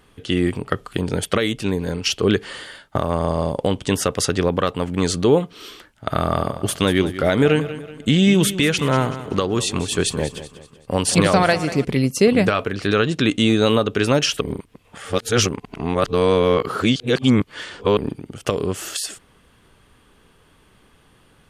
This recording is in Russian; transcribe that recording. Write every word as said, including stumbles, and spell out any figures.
такие, как, я не знаю, строительные, наверное, что ли. Он птенца посадил обратно в гнездо, установил камеры, и успешно удалось ему все снять. Он снял... И потом родители прилетели? Да, прилетели родители, и надо признать, что это же